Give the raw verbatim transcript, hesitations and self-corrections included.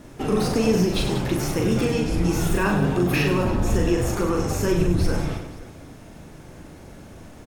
русскоязычных представителей из стран бывшего Советского Союза.